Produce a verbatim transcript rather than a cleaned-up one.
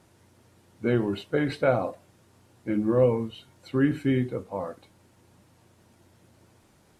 They were spaced out in rows three feet apart.